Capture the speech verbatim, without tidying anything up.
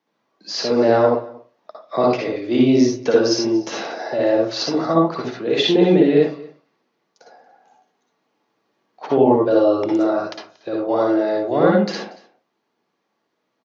So now, okay, these doesn't have somehow configuration. Maybe Corbel not the one I want.